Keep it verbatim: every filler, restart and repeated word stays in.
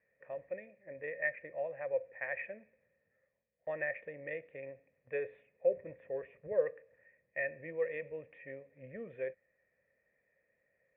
company, and they actually all have a passion on actually making this open source work, and we were able to use it.